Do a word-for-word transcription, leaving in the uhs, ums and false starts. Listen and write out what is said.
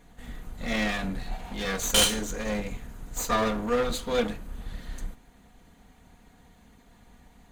And yes, that is a solid rosewood